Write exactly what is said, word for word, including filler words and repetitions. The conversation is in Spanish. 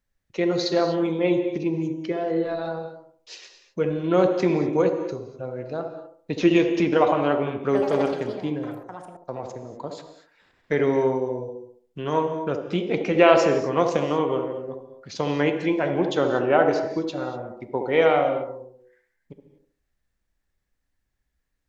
que no sea muy mainstream y que haya... Pues no estoy muy puesto, la verdad. De hecho, yo estoy trabajando ahora con un productor de Argentina, estamos haciendo cosas, pero no, los t- es que ya se conocen, ¿no? Los, los que son mainstream, hay muchos en realidad que se escuchan, tipo Kea.